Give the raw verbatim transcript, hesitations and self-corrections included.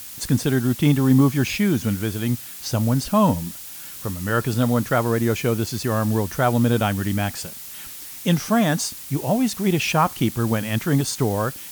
It's considered routine to remove your shoes when visiting someone's home. From America's number one travel radio show, this is your R M World Travel Minute. I'm Rudy Maxa. In France, you always greet a shopkeeper when entering a store